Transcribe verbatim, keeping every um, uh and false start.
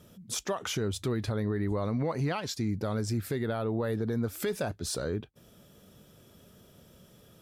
structure of storytelling really well. And what he actually done is he figured out a way that in the fifth episode,